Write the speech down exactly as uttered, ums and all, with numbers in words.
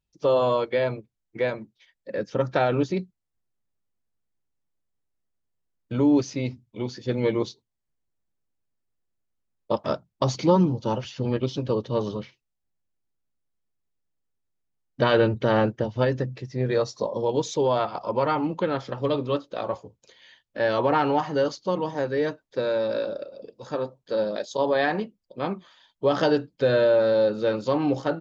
اسطى جامد جامد. اتفرجت على لوسي. لوسي لوسي فيلم لوسي. أ- أ- اصلا ما تعرفش فيلم لوسي؟ انت بتهزر. ده ده انت انت فايتك كتير يا اسطى. هو بص، هو عباره عن، ممكن اشرحه لك دلوقتي تعرفه. آه، عباره عن واحده يا اسطى. الواحده ديت آه، دخلت آه، عصابه يعني، تمام. واخدت آه، زي نظام مخدر